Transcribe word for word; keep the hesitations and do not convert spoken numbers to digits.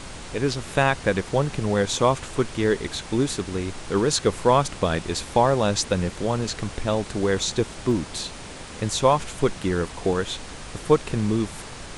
It is a fact that if one can wear soft footgear exclusively, the risk of frostbite is far less than if one is compelled to wear stiff boots. In soft footgear, of course, the foot can move